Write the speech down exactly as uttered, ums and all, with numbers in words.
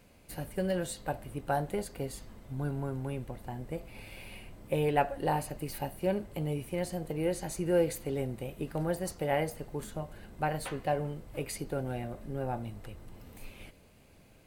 Satisfacción de los participantes, que es muy muy muy importante. Eh, la, la satisfacción en ediciones anteriores ha sido excelente y, como es de esperar, este curso va a resultar un éxito nuevo, nuevamente.